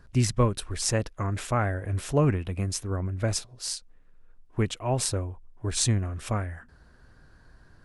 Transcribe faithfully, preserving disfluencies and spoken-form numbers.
These boats were set on fire and floated against the Roman vessels, which also were soon on fire.